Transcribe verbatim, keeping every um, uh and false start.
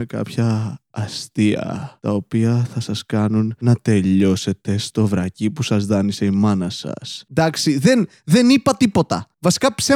με κάποια αστεία τα οποία θα σας κάνουν να τελειώσετε στο βρακί που σας δάνεισε η μάνα σας. Εντάξει, δεν, δεν είπα τίποτα. Βασικά ψέματα.